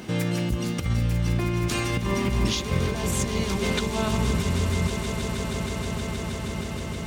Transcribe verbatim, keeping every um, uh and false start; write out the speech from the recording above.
J'ai placé en toi